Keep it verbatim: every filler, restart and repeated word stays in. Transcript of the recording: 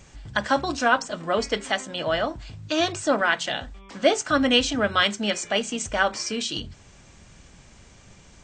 a couple drops of roasted sesame oil, and sriracha. This combination reminds me of spicy scallop sushi.